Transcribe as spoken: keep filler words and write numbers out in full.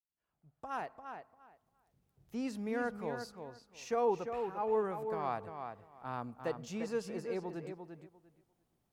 But, but these miracles, these miracles show the power, show the power of God, God um, um, that Jesus, that Jesus is able to do.